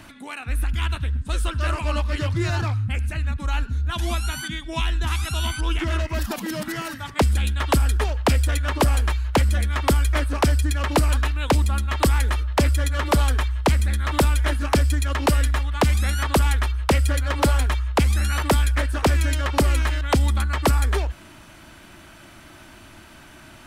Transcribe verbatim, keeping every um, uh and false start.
Cuera, desacátate, soy soltero con lo que yo quiera. Es Chai Natural, la vuelta sin igual, deja que todo fluya. Quiero verte pilonear. Es Chai Natural, es Chai Natural, es Chai Natural, eso es Chai Natural. A mí me gusta el natural, es Chai Natural, es Chai Natural, eso es Chai Natural. Me gusta el Chai Natural, es Chai Natural, es Chai Natural, eso es Chai Natural.